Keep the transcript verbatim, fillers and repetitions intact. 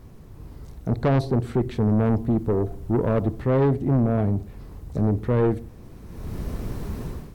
and constant friction among people who are depraved in mind and depraved